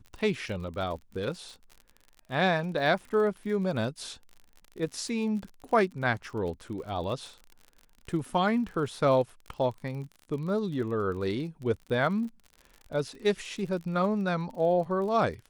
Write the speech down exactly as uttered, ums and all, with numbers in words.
patient about this, and after a few minutes it seemed quite natural to Alice to find herself talking familiarly with them as if she had known them all her life.